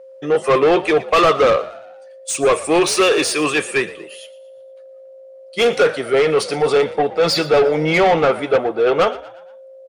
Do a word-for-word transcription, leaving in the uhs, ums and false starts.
não falou que é o paladar, sua força e seus efeitos. Quinta que vem, nós temos a importância da união na vida moderna,